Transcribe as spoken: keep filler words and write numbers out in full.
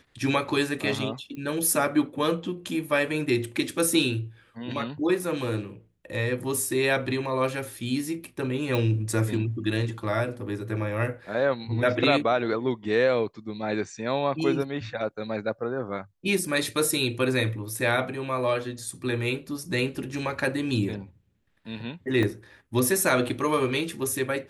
de uma coisa que a Aham. gente não sabe o quanto que vai vender. Porque, tipo assim, uma Uhum. coisa, mano, é você abrir uma loja física, que também é um desafio Sim. muito grande, claro, talvez até maior. É E muito abrir trabalho, aluguel, tudo mais, assim, é uma coisa meio chata, mas dá pra levar. isso, mas tipo assim, por exemplo, você abre uma loja de suplementos dentro de uma academia. Sim. Uhum. Beleza. Você sabe que provavelmente você vai